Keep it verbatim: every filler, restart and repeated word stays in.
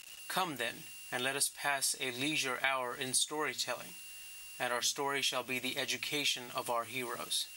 Come then, and let us pass a leisure hour in storytelling, and our story shall be the education of our heroes.